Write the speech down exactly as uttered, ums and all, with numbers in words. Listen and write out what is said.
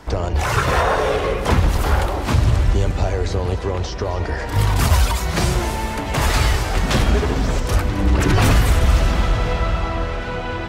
Done. The Empire's only grown stronger.